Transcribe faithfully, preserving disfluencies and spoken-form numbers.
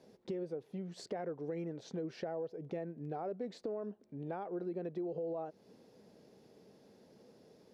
Gave us a few scattered rain and snow showers. Again, not a big storm, not really going to do a whole lot.